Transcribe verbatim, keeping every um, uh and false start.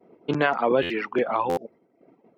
Nina abajijwe aho